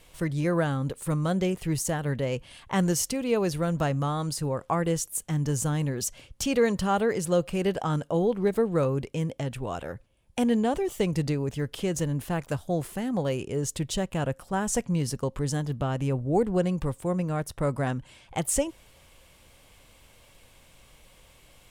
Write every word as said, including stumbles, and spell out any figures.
year-round from Monday through Saturday, and the studio is run by moms who are artists and designers. Teeter and Totter is located on Old River Road in Edgewater. And another thing to do with your kids, and in fact the whole family, is to check out a classic musical presented by the award-winning Performing Arts Program at Saint